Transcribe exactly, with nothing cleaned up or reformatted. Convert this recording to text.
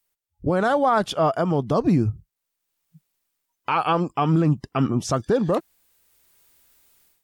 when I watch uh, M L W, I, I'm I'm linked. I'm, I'm sucked in, bro.